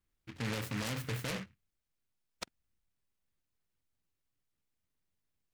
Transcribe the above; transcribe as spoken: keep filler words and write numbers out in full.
E conversa mais, tá certo?